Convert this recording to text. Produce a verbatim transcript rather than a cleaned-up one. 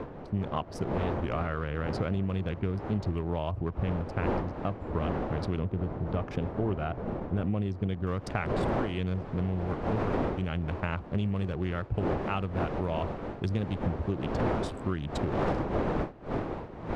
the opposite way as the I R A, right? So any money that goes into the Roth, we're paying the taxes up front, right? So we don't get a deduction for that. And that money is going to grow tax-free. And then when we're over fifty-nine and a half, any money that we are pulling out of that Roth is going to be completely tax-free too.